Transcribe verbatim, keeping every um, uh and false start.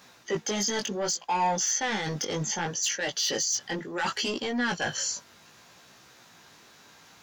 The desert was all sand in some stretches and rocky in others.